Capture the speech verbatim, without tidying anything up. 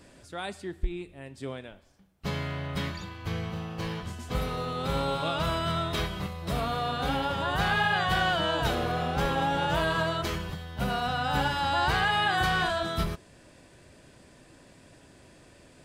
Let's rise to your feet and join us.